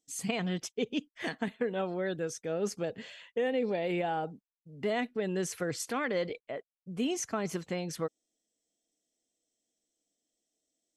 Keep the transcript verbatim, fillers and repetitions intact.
sanity. I don't know where this goes, but anyway, uh, back when this first started, these kinds of things were